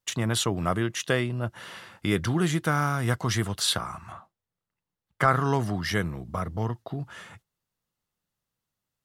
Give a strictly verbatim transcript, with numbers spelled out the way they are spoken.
společně nesou na Vilštejn, je důležitá jako život sám. Karlovu ženu Barborku